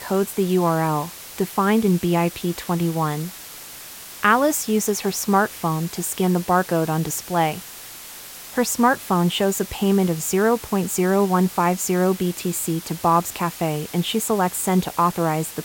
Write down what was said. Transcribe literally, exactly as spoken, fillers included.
codes the U R L, defined in B I P twenty-one. Alice uses her smartphone to scan the barcode on display. Her smartphone shows a payment of zero point zero one five zero B T C to Bob's Cafe, and she selects Send to authorize the